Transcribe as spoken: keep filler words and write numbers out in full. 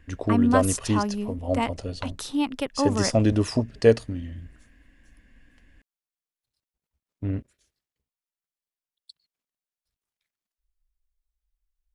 Du coup, I le dernier must prix, tell c'était pas you vraiment pas that I intéressant. can't get Si elle over it. descendait de fou, peut-être, mais... Hmm.